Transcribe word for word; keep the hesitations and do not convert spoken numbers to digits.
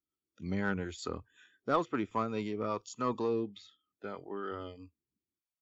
the Mariners. So that was pretty fun. They gave out snow globes that were um,